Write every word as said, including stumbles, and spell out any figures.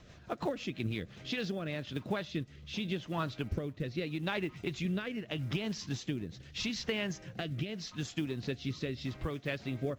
Of course she can hear. She doesn't want to answer the question. She just wants to protest. Yeah, United. It's United against the students. She stands against the students that she says she's protesting for.